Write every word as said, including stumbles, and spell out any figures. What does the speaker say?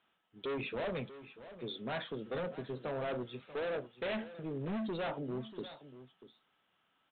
Dois jovens, os machos brancos estão ao lado de fora, perto de muitos arbustos.